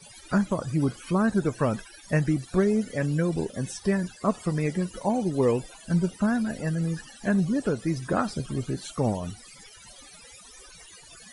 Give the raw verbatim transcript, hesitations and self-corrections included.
I thought he would fly to the front, and be brave and noble, and stand up for me against all the world, and defy my enemies, and wither these gossips with his scorn.